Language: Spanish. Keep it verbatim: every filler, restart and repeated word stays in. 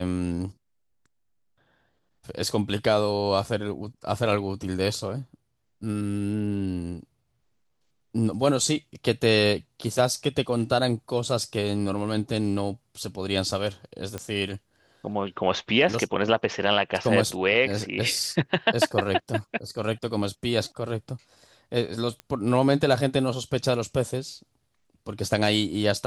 Em, es complicado hacer, u- hacer algo útil de eso, ¿eh? Mm, no- bueno, sí, que te, quizás que te contaran cosas que normalmente no se podrían saber. Es decir, Como, como espías que los, pones la pecera en la casa como de es, tu ex es, y es, es correcto, es correcto, como espías, correcto. Eh, los- por- normalmente la gente no sospecha de los peces porque están ahí y ya está.